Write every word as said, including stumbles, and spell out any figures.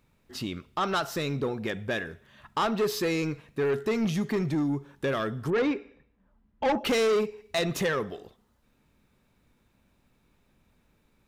team. I'm not saying don't get better. I'm just saying there are things you can do that are great, okay, and terrible.